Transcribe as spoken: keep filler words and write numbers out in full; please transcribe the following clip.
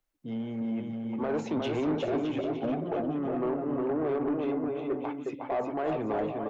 E, mas assim, de reencontro de grupo, não, não lembro de ter participado mais, não.